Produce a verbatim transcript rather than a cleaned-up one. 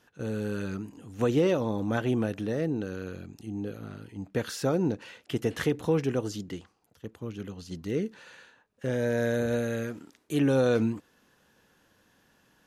euh, voyaient en Marie-Madeleine euh, une, une personne qui était très proche de leurs idées, très proche de leurs idées. Euh, et le,